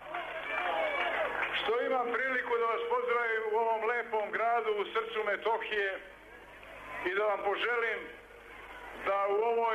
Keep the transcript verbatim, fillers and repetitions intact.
Što imam priliku da vas pozdravim u ovom lepom gradu u srcu Metohije i da vam poželim da u ovoj